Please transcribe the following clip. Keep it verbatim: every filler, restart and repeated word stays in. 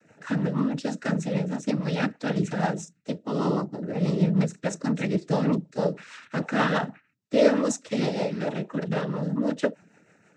muchas canciones así muy actualizadas, tipo eh, mezclas con reggaetón. Acá digamos que lo recordamos mucho